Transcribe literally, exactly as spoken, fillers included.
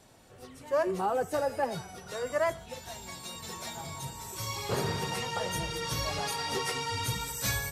चल माल अच्छा लगता है, चल जरा।